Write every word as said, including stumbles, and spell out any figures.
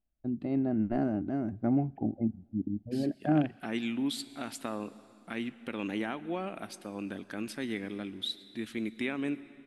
antena, nada, nada. Estamos con... en- en- Ya, ah, hay luz hasta, hay, perdón, hay agua hasta donde alcanza a llegar la luz. Definitivamente